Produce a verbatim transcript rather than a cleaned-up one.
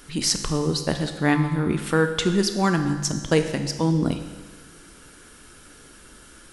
He supposed that his grandmother referred to his ornaments and playthings only.